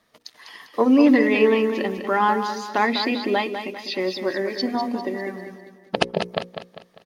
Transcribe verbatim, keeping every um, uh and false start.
Only the railings and bronze star-shaped light fixtures were original to the room.